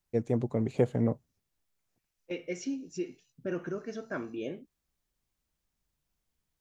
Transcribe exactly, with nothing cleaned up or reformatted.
el tiempo con mi jefe, ¿no? Eh, eh, sí, sí, pero creo que eso también